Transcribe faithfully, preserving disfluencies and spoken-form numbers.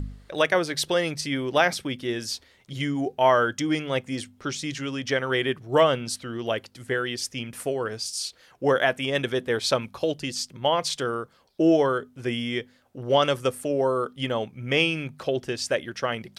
like I was explaining to you last week, is you are doing like these procedurally generated runs through like various themed forests where at the end of it, there's some cultist monster or the one of the four, you know, main cultists that you're trying to